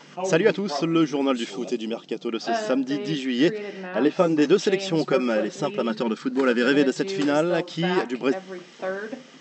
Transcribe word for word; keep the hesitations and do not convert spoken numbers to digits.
Salut à tous, le journal du foot et du mercato de ce samedi dix juillet. Les fans des deux sélections comme les simples amateurs de football avaient rêvé de cette finale qui, du Brésil...